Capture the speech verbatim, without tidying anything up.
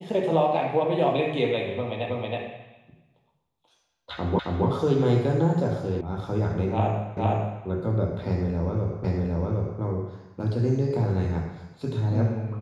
เคยทะเลาะกันเพราะว่าไม่ยอมเล่นเกมอะไรอย่างงี้บ้างไหมเนี่ยบ้างไหมเนี่ยถามว่าถามว่าเคยไหมก็น่าจะเคยว่าเขาอยากเล่นด้วยครับครับแล้วก็แบบแพลนไว้แล้วว่าแบบแพลนไว้แล้วว่าแบบเราเราจะเล่นด้วยกันอะไรครับสุดท้ายแล้วอืม